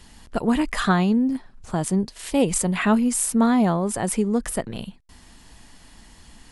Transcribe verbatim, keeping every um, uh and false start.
But what a kind, pleasant face, and how he smiles as he looks at me.